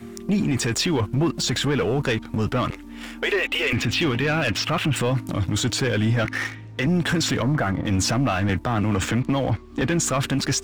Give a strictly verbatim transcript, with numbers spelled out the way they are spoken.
ni initiativer mod seksuelle overgreb mod børn. Og et af de her initiativer, det er, at straffen for, og nu citerer jeg lige her, anden kønslig omgang end samleje med et barn under femten år, ja, den straf, den skal